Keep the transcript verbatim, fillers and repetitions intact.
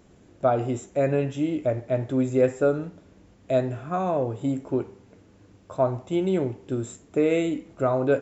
by his energy and enthusiasm and how he could continue to stay grounded